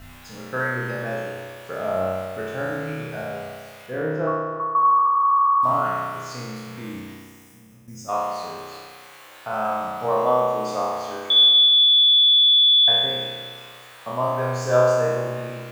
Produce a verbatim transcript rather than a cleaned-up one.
So referring to the uh, fraternity, uh, there is a mind that seems to be these officers, um, or a lot of police officers. I think among themselves they believe